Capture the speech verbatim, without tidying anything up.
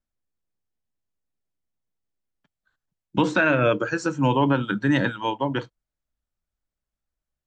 بص انا بحس في الموضوع ده الدنيا الموضوع بيختلف.